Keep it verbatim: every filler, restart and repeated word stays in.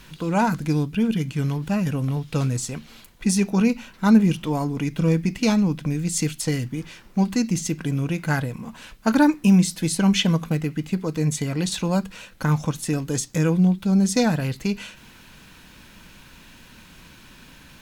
კულტურა ადგილობრივ, რეგიონულ და ეროვნულ დონეზე. ფიზიკური ან ვირტუალური დროებითი ან უდმივი სივრცეები, მულტიდისციპლინური გარემო. მაგრამ იმისთვის, რომ შემოქმედებითი პოტენციალი სრულად განხორციელდეს ეროვნულ დონეზე, არაერთი